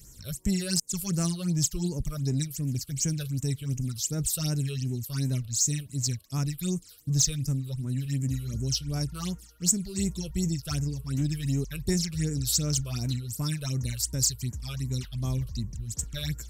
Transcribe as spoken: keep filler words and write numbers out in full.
F P S. So for downloading this tool, open up the link from the description that will take you to my website where you will find out the same exact article with the same thumbnail of my YouTube video you are watching right now. Or simply copy the title of my YouTube video and paste it here in the search bar, and you will find out that specific article about the booster pack.